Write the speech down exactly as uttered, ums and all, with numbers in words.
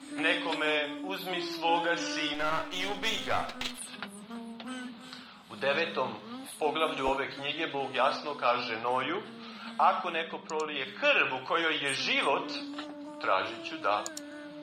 nekome uzmi svoga sina i ubij ga. U devetom poglavlju ove knjige Bog jasno kaže Noju, ako neko prolije krv u kojoj je život, tražit ću da